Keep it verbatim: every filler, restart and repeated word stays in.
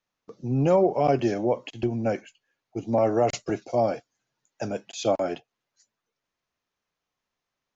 "No idea what to do next with my Raspberry Pi," Emmett sighed.